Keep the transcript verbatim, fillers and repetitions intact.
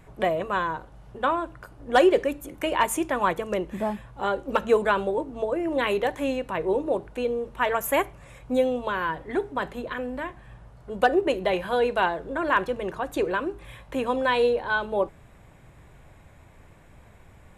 để mà nó lấy được cái cái axit ra ngoài cho mình. Vâng. À, mặc dù là mỗi mỗi ngày đó Thi phải uống một viên Prilosec, nhưng mà lúc mà Thi ăn đó vẫn bị đầy hơi và nó làm cho mình khó chịu lắm. Thì hôm nay à, một